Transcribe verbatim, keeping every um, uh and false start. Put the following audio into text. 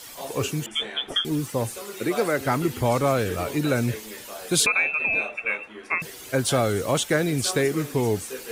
og synes udenfor. Og det kan være gamle potter eller et eller andet. Det, altså også gerne i en stabel på